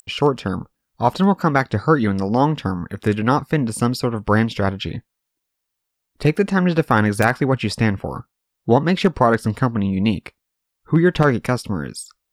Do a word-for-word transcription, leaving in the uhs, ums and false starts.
short term, often will come back to hurt you in the long term if they do not fit into some sort of brand strategy. Take the time to define exactly what you stand for. What makes your products and company unique? Who your target customer is?